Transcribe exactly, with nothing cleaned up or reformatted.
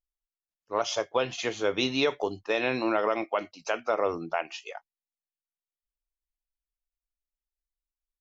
Les seqüències de vídeo contenen una gran quantitat de redundància.